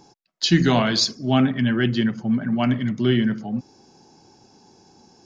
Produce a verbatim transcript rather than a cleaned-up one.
Two guys, one in a red uniform and one in a blue uniform.